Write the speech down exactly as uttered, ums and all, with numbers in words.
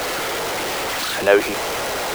I know he